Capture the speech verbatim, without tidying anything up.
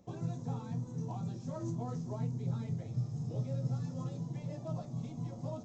One at a time on the short course right behind me. We'll get a time on each vehicle and keep you posted.